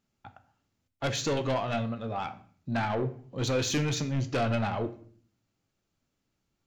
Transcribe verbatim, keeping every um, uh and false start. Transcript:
I've still got an element of that now. It's like as soon as something's done and out,